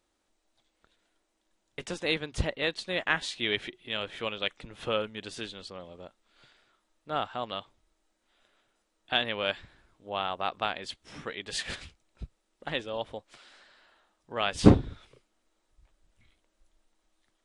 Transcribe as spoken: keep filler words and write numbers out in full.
It doesn't even te it doesn't even ask you if you know if you want to like confirm your decision or something like that. No, hell no. Anyway, wow, that that is pretty disgusting. That is awful. Right.